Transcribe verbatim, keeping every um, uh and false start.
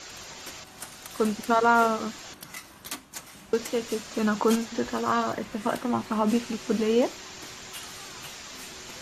كنت طالعة بصي يا ستي، أنا كنت طالعة اتفقت مع صحابي في الكلية